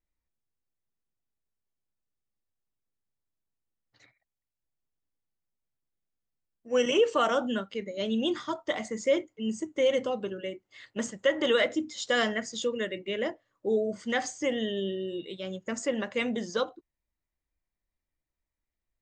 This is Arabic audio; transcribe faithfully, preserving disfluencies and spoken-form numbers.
وليه فرضنا كده؟ يعني مين حط اساسات ان الست هي اللي تقعد بالولاد؟ ما الستات دلوقتي بتشتغل نفس شغل الرجاله، وفي نفس ال... يعني في نفس المكان بالظبط.